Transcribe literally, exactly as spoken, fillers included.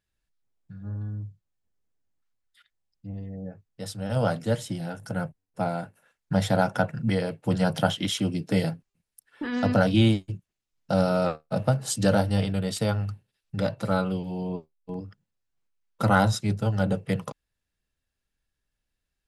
Hmm, iya, iya, iya. Ya sebenarnya wajar sih ya kenapa masyarakat bi- punya trust issue gitu ya. Hmm, Apalagi eh, apa sejarahnya Indonesia yang nggak terlalu keras gitu ngadepin